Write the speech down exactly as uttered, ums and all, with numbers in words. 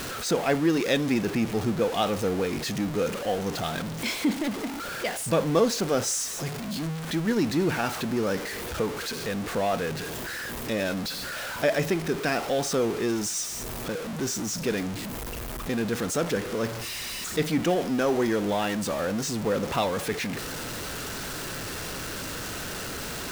So I really envy the people who go out of their way to do good all the time. Yes. But most of us, like, you, you really do have to be, like, poked and prodded. And I, I think that that also is, uh, this is getting in a different subject, but, like, if you don't know where your lines are, and this is where the power of fiction